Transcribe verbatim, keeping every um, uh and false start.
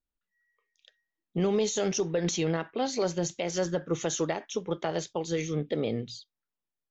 Només són subvencionables les despeses de professorat suportades pels ajuntaments.